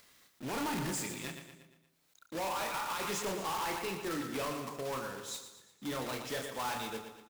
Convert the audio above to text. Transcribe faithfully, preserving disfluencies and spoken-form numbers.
What am I missing here? Well, I, I just don't, I think they're young corners, you know, like Jeff Gladney, the